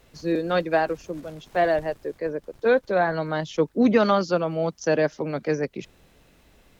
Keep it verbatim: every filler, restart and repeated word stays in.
nagyvárosokban is felelhetők ezek a töltőállomások, ugyanazzal a módszerrel fognak ezek is